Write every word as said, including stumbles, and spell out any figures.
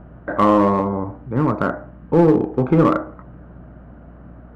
uh then 我 like oh okay what